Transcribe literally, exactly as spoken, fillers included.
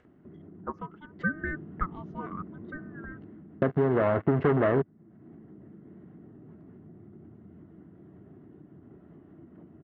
Tất nhiên rồi, chung chung đấy.